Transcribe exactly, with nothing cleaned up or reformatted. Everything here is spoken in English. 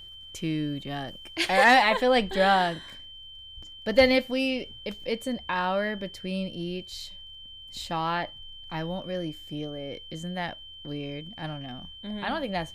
Too drunk. I, I feel like drunk. But then if we, if it's an hour between each shot, I won't really feel it. Isn't that weird? I don't know. Mm-hmm. I don't think that's